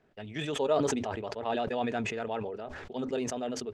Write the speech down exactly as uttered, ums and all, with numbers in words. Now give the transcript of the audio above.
Yani yüz yıl sonra nasıl bir tahribat var? Hala devam eden bir şeyler var mı orada? Bu anıtlara insanlar nasıl bakıyor?